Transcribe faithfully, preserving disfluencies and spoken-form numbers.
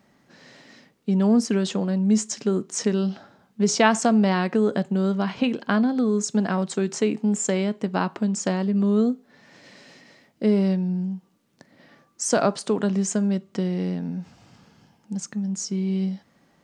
i nogle situationer en mistillid til, hvis jeg så mærkede, at noget var helt anderledes, men autoriteten sagde, at det var på en særlig måde, øhm, så opstod der ligesom et, øh, hvad skal man sige,